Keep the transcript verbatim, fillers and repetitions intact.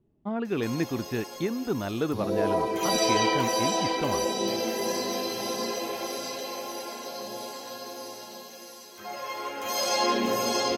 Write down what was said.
ആളുകൾ എന്നെക്കുറിച്ച് എന്ത് നല്ലത് പറഞ്ഞാലും അത് കേൾക്കാൻ എനിക്കിഷ്ടമാണ്.